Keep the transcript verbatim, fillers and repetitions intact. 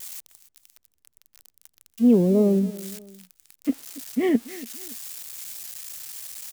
หิวเลย